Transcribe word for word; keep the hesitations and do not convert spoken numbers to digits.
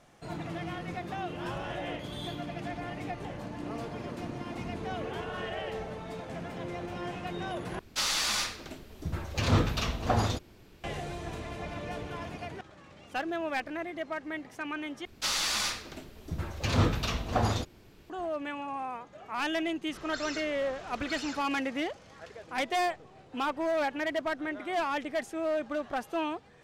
Sir మేము veterinary డిపార్ట్మెంట్కి సంబంధించి ఇప్పుడు మేము ఆన్లైన్ నుంచి తీసుకున్నటువంటి అప్లికేషన్ ఫామ్ అండి ఇది. అయితే మాకు వెటనరీ డిపార్ట్మెంట్కి ఆల్ టికెట్స్ ఇప్పుడు ప్రస్తుతం